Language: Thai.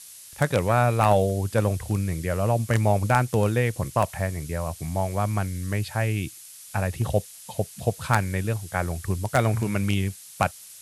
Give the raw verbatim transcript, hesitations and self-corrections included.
ถ้าเกิดว่าเราจะลงทุนอย่างเดียวแล้วเราไปมองด้านตัวเลขผลตอบแทนอย่างเดียวอะผมมองว่ามันไม่ใช่อะไรที่ครบครบครบครันในเรื่องของการลงทุนเพราะการลงทุนมันมีปัจ